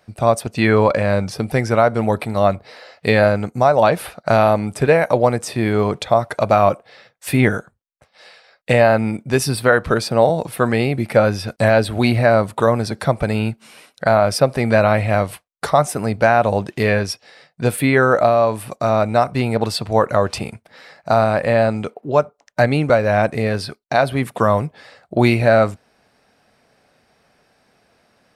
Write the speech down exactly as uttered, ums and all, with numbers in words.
thoughts with you and some things that I've been working on in my life. Um, today, I wanted to talk about fear. And this is very personal for me because as we have grown as a company, uh, something that I have constantly battled is the fear of uh, not being able to support our team. Uh, and what I mean by that is as we've grown, we have